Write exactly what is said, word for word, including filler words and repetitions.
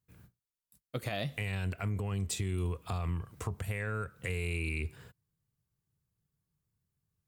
Okay. And I'm going to um, prepare a